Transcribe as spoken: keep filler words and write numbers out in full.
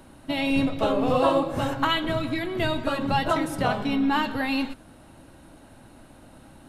Name, oh, oh, I know you're no good, but you're stuck in my brain.